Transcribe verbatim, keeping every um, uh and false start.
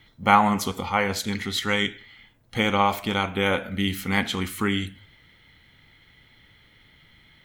balance with the highest interest rate, pay it off, get out of debt, and be financially free.